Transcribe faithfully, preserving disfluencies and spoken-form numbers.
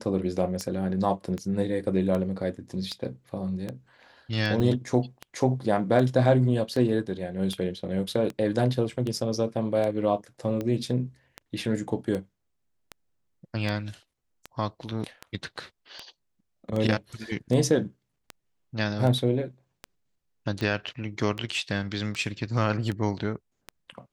alır bizden mesela. Hani ne yaptınız, nereye kadar ilerleme kaydettiniz işte falan diye. Yani Onu çok çok yani belki de her gün yapsa yeridir yani öyle söyleyeyim sana. Yoksa evden çalışmak insana zaten bayağı bir rahatlık tanıdığı için işin ucu kopuyor. yani haklı bir tık. Diğer Öyle. türlü Neyse yani ha evet. söyle. Ha, diğer türlü gördük işte yani bizim şirketin hali gibi oluyor.